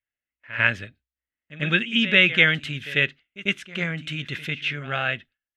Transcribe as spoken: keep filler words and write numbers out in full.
has it. And with eBay Guaranteed Fit, it's guaranteed to fit your ride,